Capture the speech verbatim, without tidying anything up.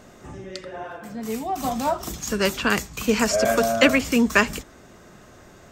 So they try, he has to put everything back